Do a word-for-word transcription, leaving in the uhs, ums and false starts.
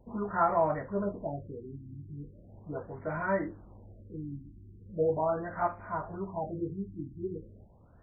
ลูกค้ารอเนี่ยเพื่อไม่เป็นการเสียเวลาเดี๋ยวผมจะให้โบบอยนะครับพาคุณลูกค้าไปดูที่สี่ที่